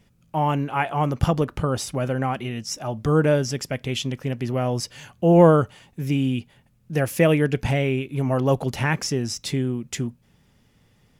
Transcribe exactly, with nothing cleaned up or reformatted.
on I, on the public purse, whether or not it's Alberta's expectation to clean up these wells or the their failure to pay, you know, more local taxes to to